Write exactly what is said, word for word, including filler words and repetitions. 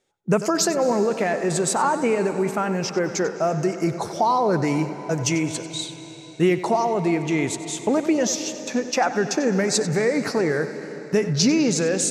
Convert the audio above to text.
The first thing I want to look at is this idea that we find in Scripture of the equality of Jesus. The equality of Jesus. Philippians chapter two makes it very clear that Jesus